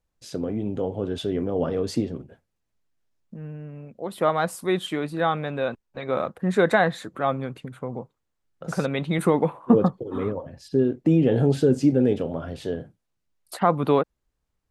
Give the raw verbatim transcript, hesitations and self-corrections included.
什么运动，或者是有没有玩游戏什么的？嗯，我喜欢玩 Switch 游戏上面的那个喷射战士，不知道你有听说过？你可能没听说过。我我没有哎，是第一人称射击的那种吗？还是差不多，